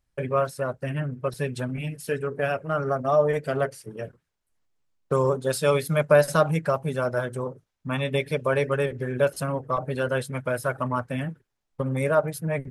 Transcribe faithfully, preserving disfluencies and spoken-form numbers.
परिवार से आते हैं, ऊपर से जमीन से जो क्या है अपना लगाव एक अलग से है। तो जैसे अब इसमें पैसा भी काफी ज्यादा है, जो मैंने देखे बड़े बड़े बिल्डर्स हैं वो काफी ज्यादा इसमें पैसा कमाते हैं। तो मेरा भी इसमें